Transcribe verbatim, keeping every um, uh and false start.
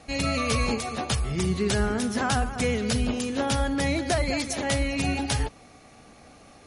हीर रांझा के मिला नहीं दै छै।